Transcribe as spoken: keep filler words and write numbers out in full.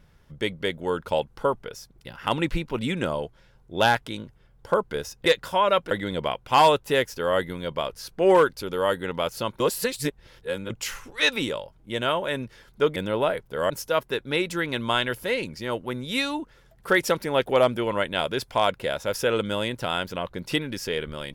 big, big word called purpose. You know, how many people do you know lacking purpose get caught up arguing about politics, they're arguing about sports, or they're arguing about something and the trivial, you know, and they'll get in their life. They're on stuff that majoring in minor things. You know, when you create something like what I'm doing right now, this podcast, I've said it a million times and I'll continue to say it a million